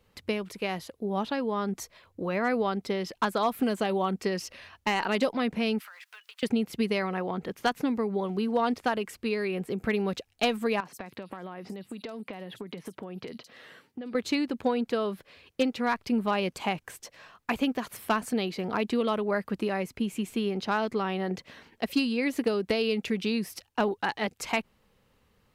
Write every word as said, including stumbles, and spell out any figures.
to be able to get what I want, where I want it, as often as I want it, uh, and I don't mind paying for it, but it just needs to be there when I want it. So that's number one. We want that experience in pretty much every aspect of our lives, and if we don't get it, we're disappointed. Number two, the point of interacting via text. I think that's fascinating. I do a lot of work with the I S P C C and Childline, and a few years ago they introduced a, a text